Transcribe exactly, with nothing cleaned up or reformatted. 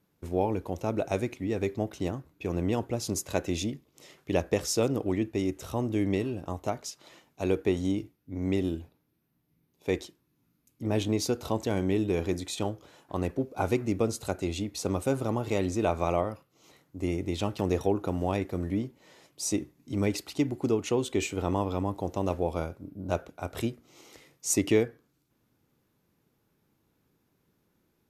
voir le comptable avec lui, avec mon client, puis on a mis en place une stratégie. Puis la personne, au lieu de payer trente-deux mille en taxes, elle a payé mille. Fait que, imaginez ça, trente et un mille de réduction en impôts avec des bonnes stratégies. Puis ça m'a fait vraiment réaliser la valeur des, des gens qui ont des rôles comme moi et comme lui. C'est, il m'a expliqué beaucoup d'autres choses que je suis vraiment, vraiment content d'avoir euh, appris. C'est que